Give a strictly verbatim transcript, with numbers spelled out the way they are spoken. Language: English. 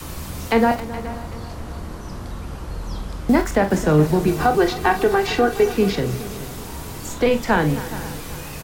And I... And I Next episode will be published after my short vacation. Stay tuned.